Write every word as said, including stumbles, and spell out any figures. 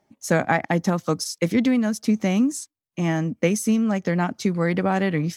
So I, I tell folks, if you're doing those two things and they seem like they're not too worried about it, or you